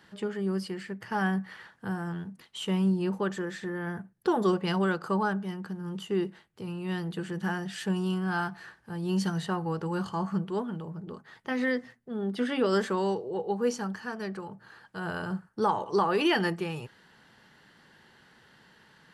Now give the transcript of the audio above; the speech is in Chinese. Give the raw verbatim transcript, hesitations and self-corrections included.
就是尤其是看嗯悬疑或者是动作片或者科幻片，可能去电影院就是它声音啊，呃音响效果都会好很多很多很多。但是嗯，就是有的时候我我会想看那种呃老老一点的电影。